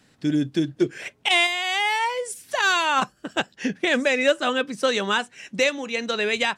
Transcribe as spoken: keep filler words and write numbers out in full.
Tu, tu, tu, tu. ¡Eso! Bienvenidos a un episodio más de Muriendo de Bella.